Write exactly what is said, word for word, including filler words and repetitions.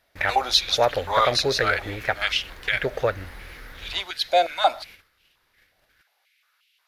ครับเพราะว่าผมก็ต้องพูดประโยคนี้กับทุกคน